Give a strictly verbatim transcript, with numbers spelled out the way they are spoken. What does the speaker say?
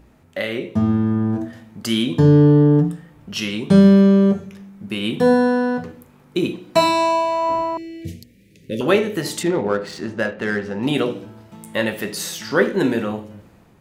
A, D, G, B, E. Now the way that this tuner works is that there is a needle, and if it's straight in the middle,